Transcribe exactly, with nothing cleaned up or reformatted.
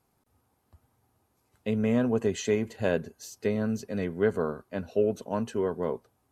A man with a shaved head stands in a river and holds onto a rope.